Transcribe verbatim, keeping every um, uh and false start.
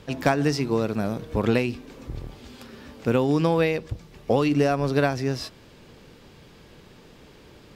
Alcaldes y gobernadores, por ley. Pero uno ve, hoy le damos gracias